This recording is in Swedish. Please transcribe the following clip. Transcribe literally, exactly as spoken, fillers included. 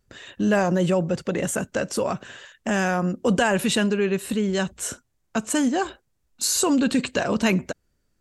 lönejobbet på det sättet. Så. Um, och därför kände du dig fri att, att säga som du tyckte och tänkte?